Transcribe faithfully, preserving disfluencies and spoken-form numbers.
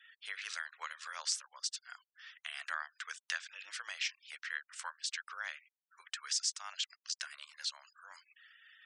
Here he learned whatever else there was to know, and armed with definite information, he appeared before Mister Gray, who, to his astonishment, was dining in his own room.